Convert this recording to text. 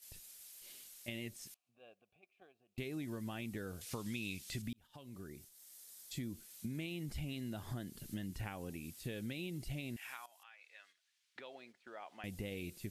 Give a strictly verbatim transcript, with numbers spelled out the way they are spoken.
And it's the, the picture is a daily reminder for me to be hungry, to maintain the hunt mentality, to maintain how I am going throughout my day, to